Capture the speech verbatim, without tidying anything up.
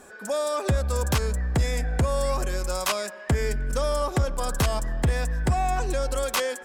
К боли тупых дней горе давай и вдохоль пока. Неволю других